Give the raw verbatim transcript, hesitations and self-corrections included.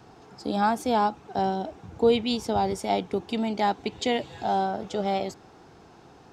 सो so, यहाँ से आप आ, कोई भी इस हवाले से डॉक्यूमेंट आप पिक्चर आ, जो है